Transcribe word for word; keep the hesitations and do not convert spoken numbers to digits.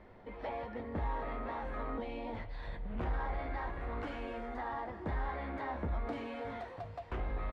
Baby, not enough for me, not enough for me, not, not enough for me.